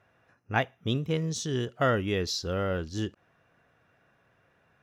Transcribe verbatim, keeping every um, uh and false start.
来，明天是二月十二日。